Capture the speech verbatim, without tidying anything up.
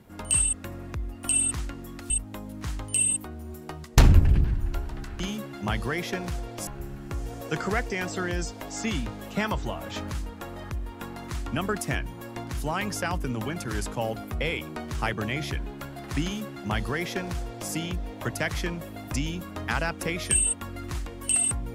E. Migration. The correct answer is C. Camouflage. Number ten. Flying south in the winter is called A. Hibernation, B. Migration, C. Protection, D. Adaptation.